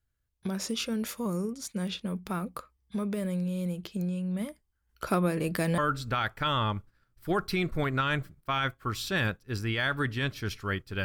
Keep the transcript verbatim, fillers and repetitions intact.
Musician Falls National Park mabenangene kinyingme kabalegana. Cards dot com, fourteen point nine five percent is the average interest rate today.